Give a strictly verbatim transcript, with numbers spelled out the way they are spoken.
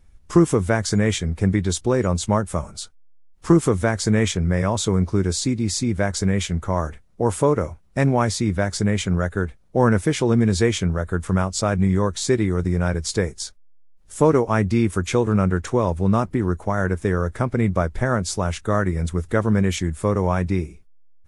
Proof of vaccination can be displayed on smartphones. Proof of vaccination may also include a C D C vaccination card, or photo, N Y C vaccination record, or an official immunization record from outside New York City or the United States. Photo I D for children under twelve will not be required if they are accompanied by parents slash guardians with government-issued photo I D.